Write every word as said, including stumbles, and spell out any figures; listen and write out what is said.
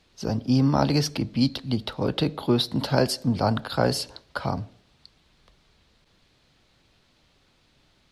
Sein ehemaliges Gebiet liegt heute größtenteils im Landkreis Cham.